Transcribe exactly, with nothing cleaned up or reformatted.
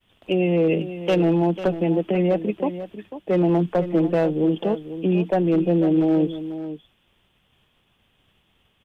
Eh, tenemos paciente pediátrico, tenemos pacientes adultos y también tenemos